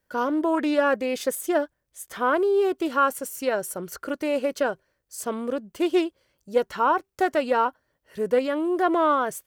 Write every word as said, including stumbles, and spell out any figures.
काम्बोडियादेशस्य स्थानीयेतिहासस्य, संस्कृतेः च समृद्धिः यथार्थतया हृदयङ्गमा अस्ति।